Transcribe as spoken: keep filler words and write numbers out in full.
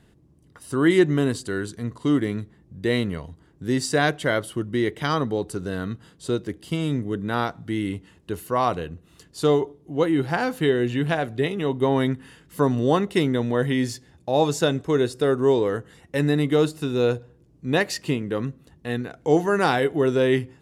three administrators, including Daniel. These satraps would be accountable to them so that the king would not be defrauded. So what you have here is you have Daniel going from one kingdom where he's all of a sudden put as third ruler, and then he goes to the next kingdom, and overnight where they